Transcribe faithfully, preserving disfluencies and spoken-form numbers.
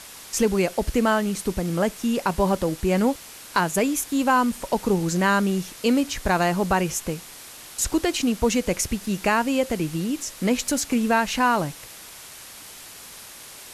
Slibuje optimální stupeň mletí a bohatou pěnu a zajistí vám v okruhu známých image pravého baristy. Skutečný požitek z pití kávy je tedy víc, než co skrývá šálek.